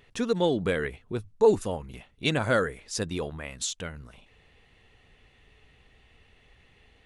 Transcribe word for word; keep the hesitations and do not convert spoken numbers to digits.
"To the mulberry, with both on ye, in a hurry," said the old man sternly.